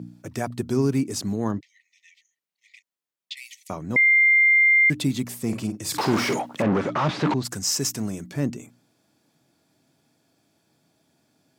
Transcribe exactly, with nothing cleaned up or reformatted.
Adaptability is more important than ever. Change without no strategic thinking is crucial, and with obstacles consistently impending,